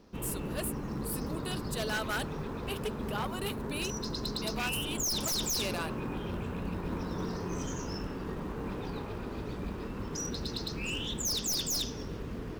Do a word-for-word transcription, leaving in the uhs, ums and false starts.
صبحس سکوٹر چلاوان پیٹھ گاورک پی مے باسیے تھوٚد پھیران.